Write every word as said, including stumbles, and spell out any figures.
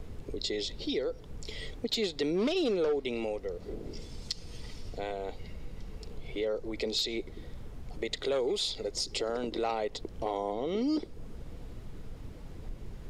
which is here, which is the main loading motor. Uh, here we can see a bit close. Let's turn the light on.